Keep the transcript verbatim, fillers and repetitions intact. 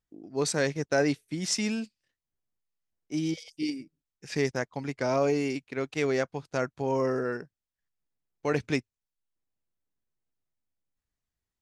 Vos sabés que está difícil y, y sí, está complicado y creo que voy a apostar por, por Split.